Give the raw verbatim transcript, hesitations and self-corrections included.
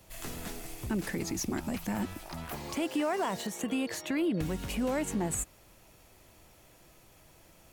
I'm crazy smart like that. Take your lashes to the extreme with Pure's Mess.